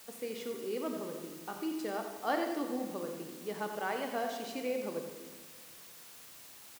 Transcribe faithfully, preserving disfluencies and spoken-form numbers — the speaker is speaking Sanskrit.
मासेषु एव भवति। अपि च अऋतुः भवति, यः प्रायः शिशिरे भवति।